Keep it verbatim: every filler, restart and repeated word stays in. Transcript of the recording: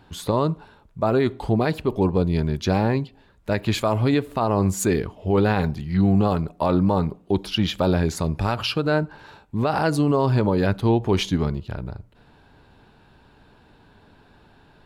دوستان برای کمک به قربانیان جنگ در کشورهای فرانسه، هلند، یونان، آلمان، اتریش و لهستان پخش شدند و از اونا حمایت و پشتیبانی کردند.